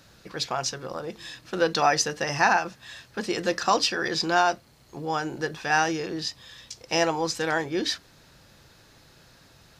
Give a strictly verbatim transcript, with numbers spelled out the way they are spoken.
responsibility for the dogs that they have, but the, the culture is not one that values animals that aren't useful.